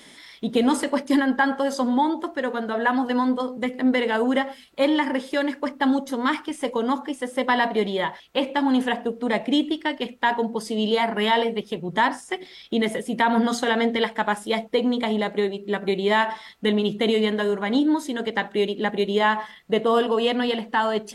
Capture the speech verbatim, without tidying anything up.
y que no se cuestionan tanto esos montos, pero cuando hablamos de montos de esta envergadura, en las regiones cuesta mucho más que se conozca y se sepa la prioridad. Esta es una infraestructura crítica que está con posibilidades reales de ejecutarse y necesitamos no solamente las capacidades técnicas y la, priori la prioridad del Ministerio de Vivienda y Urbanismo, sino que la prioridad de todo el gobierno y el Estado de Chile